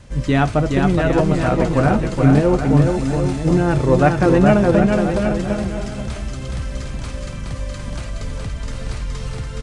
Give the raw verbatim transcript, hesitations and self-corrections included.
Ya para ya terminar para vamos a decorar primero con una rodaja de naranja.